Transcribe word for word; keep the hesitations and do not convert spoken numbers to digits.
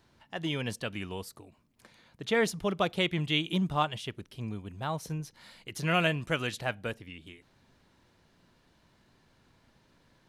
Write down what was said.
at the U N S W Law School. The chair is supported by K P M G in partnership with King Winwood Mallesons. It's an honour and privilege to have both of you here.